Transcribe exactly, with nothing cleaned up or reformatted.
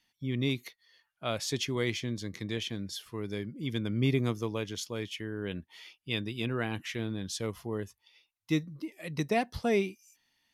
unique uh, situations and conditions for the even the meeting of the legislature and and the interaction and so forth. Did did that play